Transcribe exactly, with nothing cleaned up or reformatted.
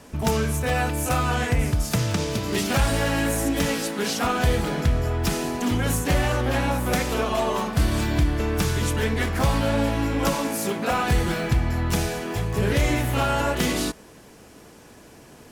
Puls der Zeit, ich kann es nicht beschreiben, du bist der perfekte Ort. Ich bin gekommen, um zu bleiben, Eva, dich